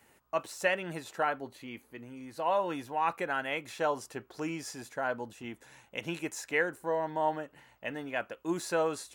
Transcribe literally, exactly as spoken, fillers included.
upsetting his tribal chief, and he's always walking on eggshells to please his tribal chief, and he gets scared for a moment, and then you got the Usos